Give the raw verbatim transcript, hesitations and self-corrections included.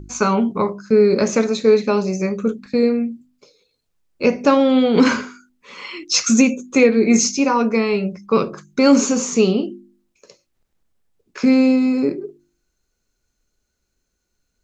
são ou que, a certas coisas que elas dizem, porque é tão esquisito ter, existir alguém que, co- que pensa assim que